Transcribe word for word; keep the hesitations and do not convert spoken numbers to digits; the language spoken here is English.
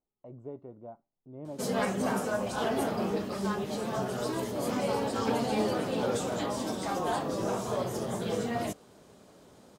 ఎగ్జైటెడ్గా నేనైతే